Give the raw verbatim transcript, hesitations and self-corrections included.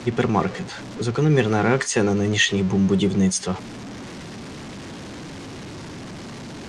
Гіпермаркет. Закономірна реакція на нинішній бум будівництва.